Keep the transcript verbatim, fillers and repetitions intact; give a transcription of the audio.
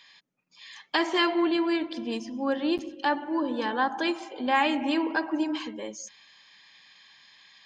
Ata wul-iw irkeb-it wurrif, abbuh ya laṭif, lɛid-iw akked imeḥbas.